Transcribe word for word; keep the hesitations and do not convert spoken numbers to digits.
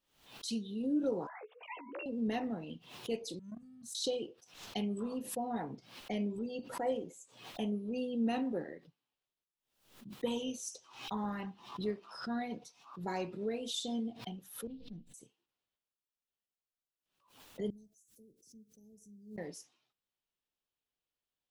to utilize memory gets shaped and reformed and replaced and remembered based on your current vibration and frequency. The next thirteen thousand years